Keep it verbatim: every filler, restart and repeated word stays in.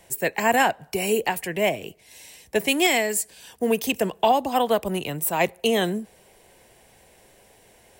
that add up day after day. The thing is, when we keep them all bottled up on the inside and